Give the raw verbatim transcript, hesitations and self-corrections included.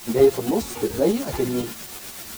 جاي في النص بايديا اكني